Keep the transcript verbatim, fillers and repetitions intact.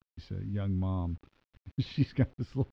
She's a young mom. She's got this little